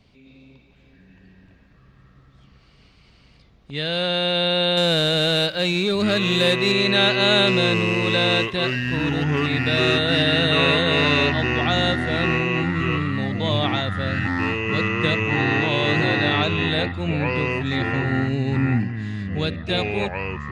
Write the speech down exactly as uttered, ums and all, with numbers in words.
يا أيها الذين آمنوا لا تأكلوا الربا أضعافا مضاعفة واتقوا الله لعلكم تفلحون. واتقوا